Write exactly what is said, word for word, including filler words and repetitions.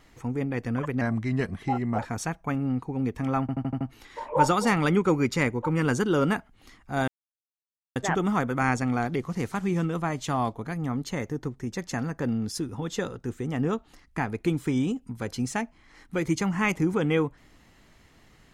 Phóng viên Đài Tiếng nói Việt Nam ghi nhận khi mà khảo sát quanh khu công nghiệp Thăng Long. Và rõ ràng là nhu cầu gửi trẻ của công nhân là rất lớn ạ. À, chúng dạ. tôi mới hỏi bà rằng là để có thể phát huy hơn nữa vai trò của các nhóm trẻ tư thục thì chắc chắn là cần sự hỗ trợ từ phía nhà nước, cả về kinh phí và chính sách. Vậy thì trong hai thứ vừa nêu,